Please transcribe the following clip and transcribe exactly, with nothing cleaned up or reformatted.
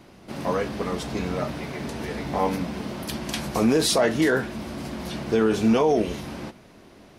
all right, when I was cleaning it up. Um, on this side here, there is no